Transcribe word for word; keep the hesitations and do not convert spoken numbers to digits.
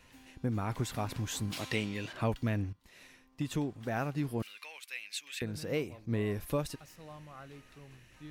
med Markus Rasmussen og Daniel Hauptmann. De to værter de rundede gårsdagens udsendelse af med første